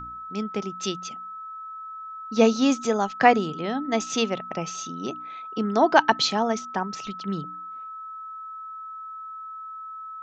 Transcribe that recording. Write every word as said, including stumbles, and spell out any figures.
менталитете. Я ездила в Карелию, на север России, и много общалась там с людьми.